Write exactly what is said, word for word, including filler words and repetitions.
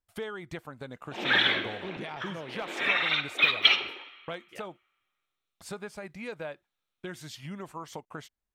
very different than a Cristiano Ronaldo yeah, who's no, just yeah. struggling to stay alive, right? Yeah. So, so this idea that there's this universal Christian